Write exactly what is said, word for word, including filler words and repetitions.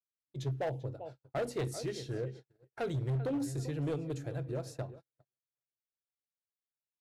一直爆火的，而且其实它里面东西其实没有那么全，它比较小。